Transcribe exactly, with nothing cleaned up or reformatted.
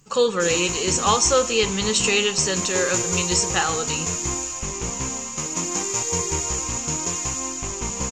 Kolvereid is also the administrative center of the municipality.